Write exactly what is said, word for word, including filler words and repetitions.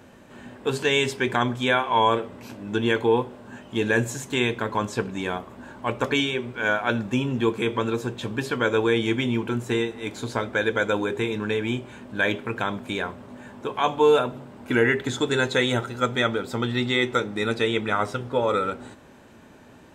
उसने इस पे काम किया और दुनिया को ये लेंसेज के का कॉन्सेप्ट दिया। और तकी अल-दीन जो कि पंद्रह सौ छब्बीस में पैदा हुए, ये भी न्यूटन से एक सौ साल पहले पैदा हुए थे, इन्होंने भी लाइट पर काम किया। तो अब क्रेडिट किसको देना चाहिए हकीकत में, अब समझ लीजिए, देना चाहिए इब्न हासिम को और